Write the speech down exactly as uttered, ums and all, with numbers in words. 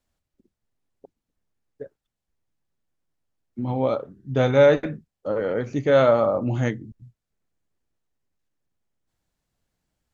ما هو ده لاعب، آه، قلت لي كده مهاجم.